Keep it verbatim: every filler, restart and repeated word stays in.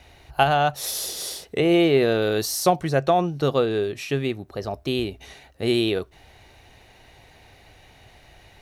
Ah, et heu, sans plus attendre, heu, je vais vous présenter et heu